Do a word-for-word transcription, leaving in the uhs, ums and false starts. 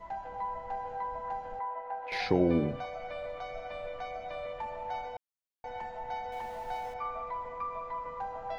Show.